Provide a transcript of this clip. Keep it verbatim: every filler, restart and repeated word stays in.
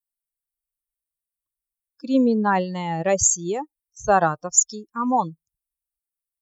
Криминальная Россия, Саратовский ОМОН.